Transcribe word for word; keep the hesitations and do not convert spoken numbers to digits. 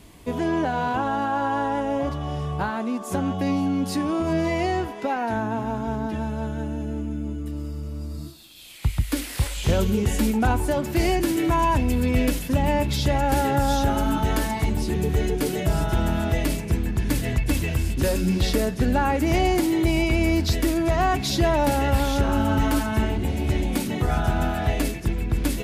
The light, I need something to live by. Help me see myself in my reflection. Shine to the light. Let me shed the light in each direction. Shine.